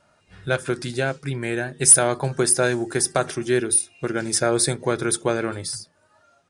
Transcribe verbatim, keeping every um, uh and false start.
La Flotilla Primera estaba compuesta de buques patrulleros, organizados en cuatro escuadrones.